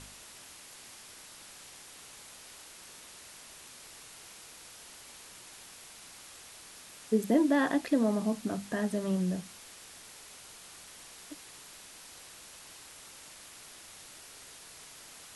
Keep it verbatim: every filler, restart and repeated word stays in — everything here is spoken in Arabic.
بالذات بقى أكل مامهاتنا بتاع زمان ده.